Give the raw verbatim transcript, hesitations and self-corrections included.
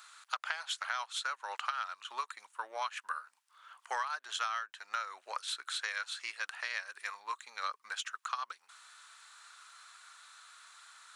I passed the house several times looking for Washburn, for I desired to know what success he had had in looking up Mister Cobbing.